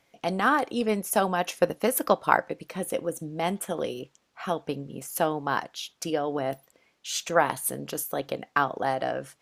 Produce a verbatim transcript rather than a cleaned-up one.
And not even so much for the physical part, but because it was mentally helping me so much deal with stress and just like an outlet of